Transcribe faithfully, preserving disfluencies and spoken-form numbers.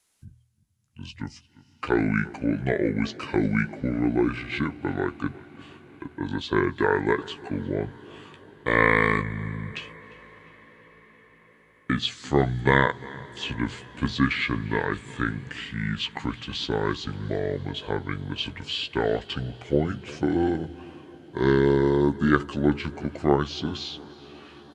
It's just co-equal, not always co-equal relationship, but like a, as I say, a dialectical one. And it's from that sort of position that I think he's criticising Malm as having the sort of starting point for uh, the ecological crisis.